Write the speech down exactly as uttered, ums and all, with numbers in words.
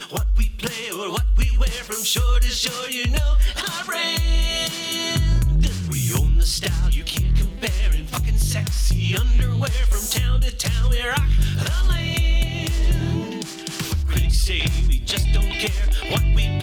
What we play or what we wear, from shore to shore, you know our brand. We own the style you can't compare in fucking sexy underwear. From town to town we rock the land. What critics say, we just don't care. What we